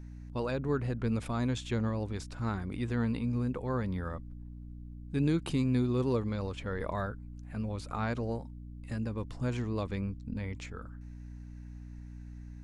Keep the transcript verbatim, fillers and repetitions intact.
While Edward had been the finest general of his time, either in England or in Europe, the new king knew little of military art and was idle and of a pleasure-loving nature.